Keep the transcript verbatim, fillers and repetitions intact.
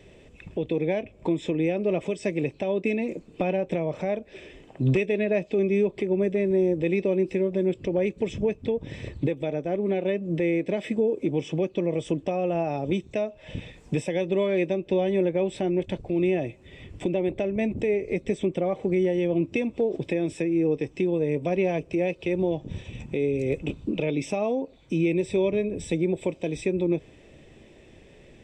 otorgar, consolidando la fuerza que el Estado tiene para trabajar, detener a estos individuos que cometen eh, delitos al interior de nuestro país, por supuesto, desbaratar una red de tráfico y, por supuesto, los resultados a la vista de sacar droga que tanto daño le causan a nuestras comunidades. Fundamentalmente, este es un trabajo que ya lleva un tiempo. Ustedes han sido testigos de varias actividades que hemos eh, realizado y en ese orden seguimos fortaleciendo nuestro